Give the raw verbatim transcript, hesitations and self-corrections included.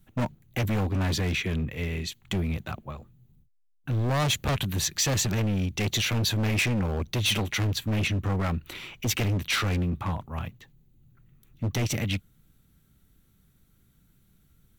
not every organisation is doing it that well. A large part of the success of any data transformation or digital transformation program is getting the training part right. In data education,